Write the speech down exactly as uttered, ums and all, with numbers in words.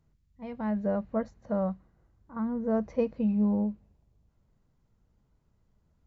I was uh, first uh, on the take you